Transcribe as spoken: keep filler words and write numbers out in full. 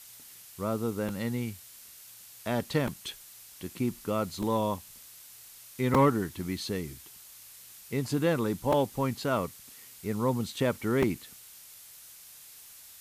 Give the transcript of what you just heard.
rather than any attempt to keep God's law in order to be saved. Incidentally, Paul points out in Romans chapter eight